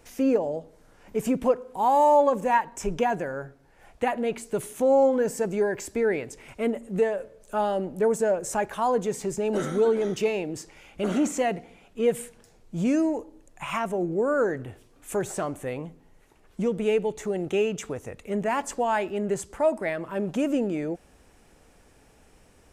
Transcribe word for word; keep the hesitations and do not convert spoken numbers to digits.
feel, if you put all of that together, that makes the fullness of your experience. And the, um, there was a psychologist, his name was William James, and he said, if you have a word for something, you'll be able to engage with it. And that's why in this program, I'm giving you